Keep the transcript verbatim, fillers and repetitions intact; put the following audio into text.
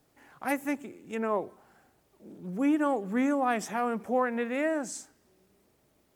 I think, you know, we don't realize how important it is.